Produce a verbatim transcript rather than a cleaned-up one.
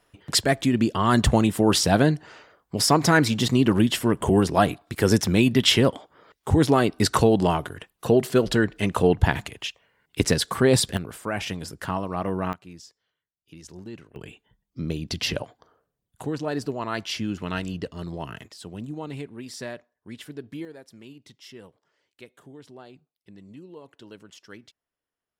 expect you to be on twenty-four seven? Well, sometimes you just need to reach for a Coors Light because it's made to chill. Coors Light is cold lagered, cold filtered, and cold packaged. It's as crisp and refreshing as the Colorado Rockies. It is literally made to chill. Coors Light is the one I choose when I need to unwind. So when you want to hit reset, reach for the beer that's made to chill. Get Coors Light in the new look delivered straight to you.